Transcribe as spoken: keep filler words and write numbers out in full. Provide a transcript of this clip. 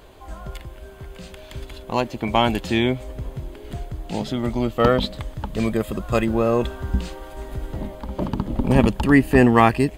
I like to combine the two. We'll super glue first, then we'll go for the putty weld. We have a three fin rocket.